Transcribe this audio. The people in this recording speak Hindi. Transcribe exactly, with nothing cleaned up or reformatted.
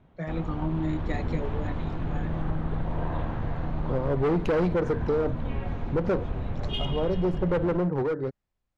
पहलगाम में क्या क्या हुआ नहीं हुआ है। हाँ वही क्या ही कर सकते हैं अब, मतलब हमारे देश का डेवलपमेंट होगा क्या?